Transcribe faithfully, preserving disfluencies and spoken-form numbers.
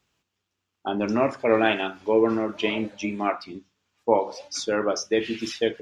Under North Carolina Governor James G. Martin, Fox served as Deputy Secretary.